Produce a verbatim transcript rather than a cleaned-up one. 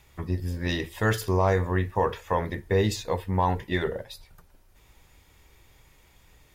This is the first live report from the base of Mount Everest.